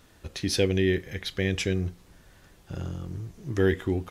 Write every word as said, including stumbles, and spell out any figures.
T seventy expansion. Um, very cool